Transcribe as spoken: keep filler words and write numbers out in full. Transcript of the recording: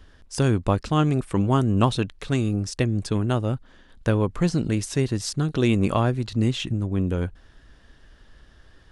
So, by climbing from one knotted, clinging stem to another, they were presently seated snugly in the ivied niche in the window.